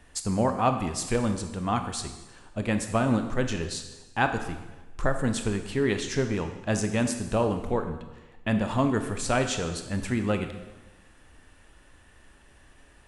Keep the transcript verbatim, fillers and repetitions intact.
The more obvious failings of democracy, against violent prejudice, apathy, preference for the curious trivial as against the dull important, and the hunger for sideshows and three-legged